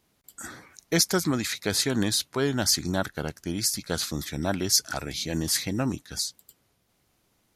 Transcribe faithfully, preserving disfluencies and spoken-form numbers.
Estas modificaciones pueden asignar características funcionales a regiones genómicas.